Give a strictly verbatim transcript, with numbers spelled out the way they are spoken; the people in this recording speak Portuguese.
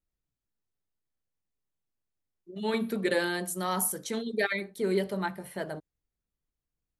Muito grandes. Nossa, tinha um lugar que eu ia tomar café da